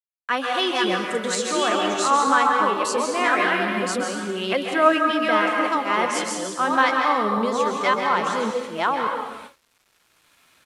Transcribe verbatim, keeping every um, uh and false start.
I hate him for destroying all my hopes of marrying him and throwing me back helpless on my own miserable life.